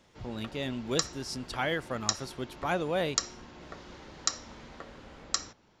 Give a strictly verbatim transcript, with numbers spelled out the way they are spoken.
Pelinka, and with this entire front office, which, by the way,